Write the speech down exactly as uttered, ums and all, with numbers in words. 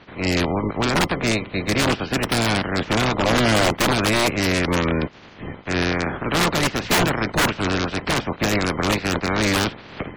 Eh, una nota que, que queríamos hacer está relacionada con un tema de eh, eh, relocalización de recursos de los escasos que hay en la provincia de Entre Ríos.